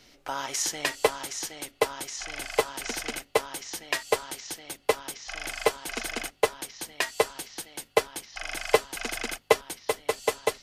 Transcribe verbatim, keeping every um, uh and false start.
Bicep, bicep, bicep, bicep, bicep, bicep, bicep, bicep, bicep, bicep, bicep, bicep, bicep.